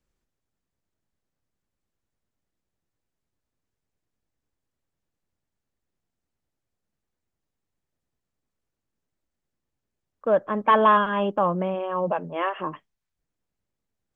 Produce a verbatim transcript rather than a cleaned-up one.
เกิดอันตรายต่อแมวแบบเนี้ยค่ะ